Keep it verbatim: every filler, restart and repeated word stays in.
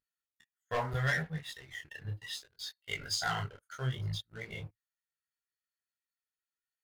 From the railway station in the distance came the sound of trains ringing.